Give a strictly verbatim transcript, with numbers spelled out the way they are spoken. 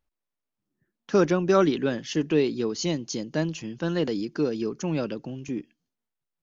特征标理论是对有限简单群分类的一个有重要的工具。